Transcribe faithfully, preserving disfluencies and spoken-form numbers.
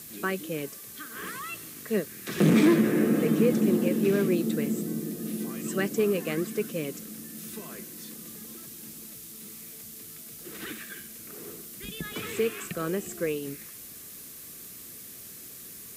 Bye, kid. Cook. The kid can give you a retwist. Sweating against a kid. Six gonna scream.